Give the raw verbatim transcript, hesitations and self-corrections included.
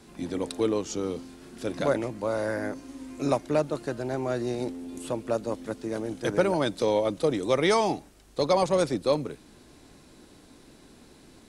¿Y de los pueblos eh, cercanos? Bueno, pues los platos que tenemos allí son platos prácticamente... Espera un momento, Antonio. Gorrión, toca más suavecito, hombre.